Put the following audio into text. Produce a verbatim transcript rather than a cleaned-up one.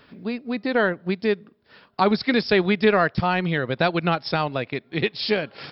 We we did our we did. I was going to say we did our time here, but that would not sound like it. It should.